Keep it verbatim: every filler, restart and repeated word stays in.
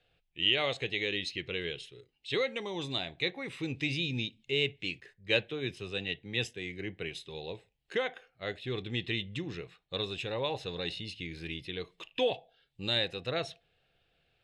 Я вас категорически приветствую. Сегодня мы узнаем, какой фэнтезийный эпик готовится занять место «Игры престолов», как актер Дмитрий Дюжев разочаровался в российских зрителях, кто на этот раз